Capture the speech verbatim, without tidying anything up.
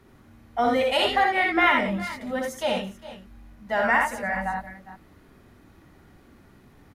Only eight hundred managed to escape the massacre.